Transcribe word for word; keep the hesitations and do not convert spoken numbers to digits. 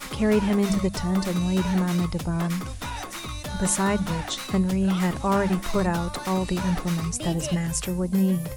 carried him into the tent and laid him on the divan, beside which Henri had already put out all the implements that his master would need.